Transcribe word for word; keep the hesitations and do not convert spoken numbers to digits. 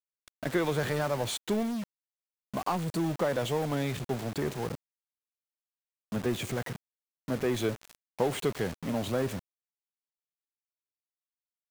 Dan kun je wel zeggen, ja, dat was toen. Maar af en toe kan je daar zo mee geconfronteerd worden. Met deze vlekken. Met deze hoofdstukken in ons leven.